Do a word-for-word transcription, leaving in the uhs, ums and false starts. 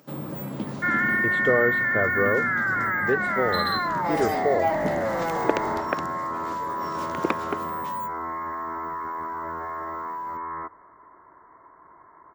It stars Favreau, Vince Vaughn, Peter Falk.